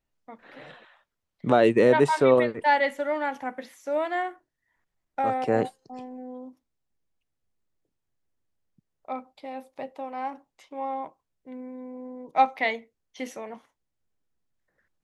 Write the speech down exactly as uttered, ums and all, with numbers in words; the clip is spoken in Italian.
Ok. Vai, eh, Ora fammi adesso... pensare solo un'altra persona. Ok. Uh, ok, aspetta un attimo. Mm, ok, ci sono.